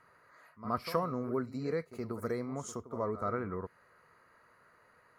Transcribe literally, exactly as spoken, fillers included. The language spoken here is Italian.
Ma ciò non vuol dire che dovremmo sottovalutare le loro